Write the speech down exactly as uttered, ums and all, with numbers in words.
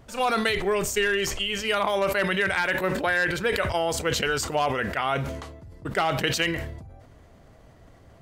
Just want to make World Series easy on Hall of Fame when you're an adequate player. Just make an all switch hitter squad with a god, with god pitching.